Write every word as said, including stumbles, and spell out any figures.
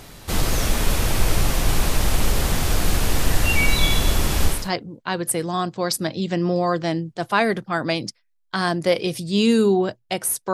type, I would say law enforcement even more than the fire department, um, that if you express